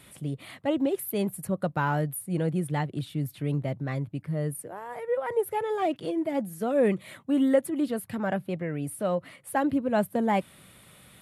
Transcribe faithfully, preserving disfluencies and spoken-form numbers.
But it makes sense to talk about, you know, these love issues during that month because uh, everyone is kind of like in that zone. We literally just come out of February. So some people are still like,